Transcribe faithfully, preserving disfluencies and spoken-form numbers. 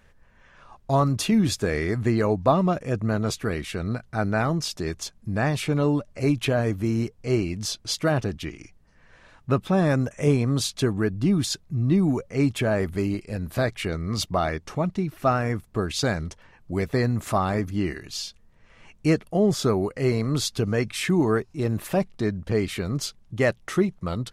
On Tuesday, the Obama administration announced its National H I V AIDS Strategy. The plan aims to reduce new H I V infections by twenty-five percent within five years. It also aims to make sure infected patients get treatment